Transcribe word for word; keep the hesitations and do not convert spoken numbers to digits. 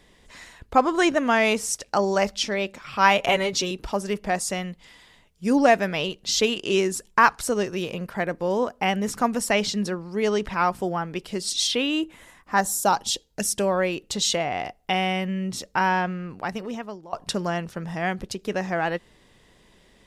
Probably the most electric, high energy, positive person you'll ever meet. She is absolutely incredible. And this conversation's a really powerful one because she has such a story to share. And um, I think we have a lot to learn from her, in particular her attitude.